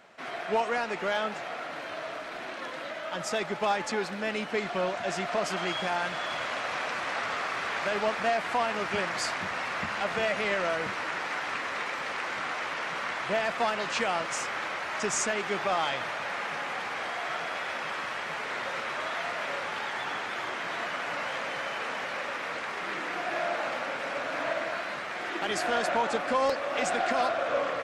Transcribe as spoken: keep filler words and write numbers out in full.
Walk around the ground and say goodbye to as many people as he possibly can. They want their final glimpse of their hero, their final chance to say goodbye. And his first port of call is the Kop.